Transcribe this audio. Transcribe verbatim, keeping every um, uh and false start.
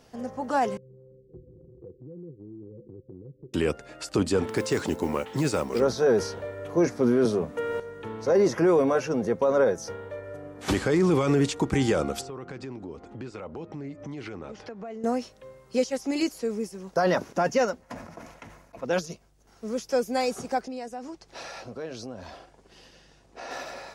Напугали. Лет. Студентка техникума. Не замужем. Красавица. Хочешь, подвезу? Садись, клевая машина, тебе понравится. Михаил Иванович Куприянов, сорок один год. Безработный, не женат. Ты что, больной? Я сейчас милицию вызову. Таня, Татьяна, подожди. Вы что, знаете, как меня зовут? Ну, конечно, знаю.